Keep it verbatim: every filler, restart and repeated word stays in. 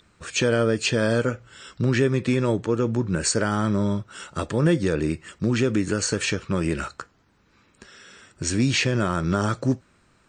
Včera večer může mít jinou podobu dnes ráno a po neděli může být zase všechno jinak. Zvýšená nákup